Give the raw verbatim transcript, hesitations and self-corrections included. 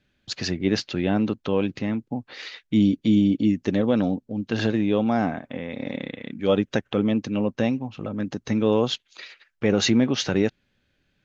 Tenemos que seguir estudiando todo el tiempo y, y- y tener, bueno, un, un tercer idioma. Eh, yo ahorita actualmente no lo tengo, solamente tengo dos, pero sí me gustaría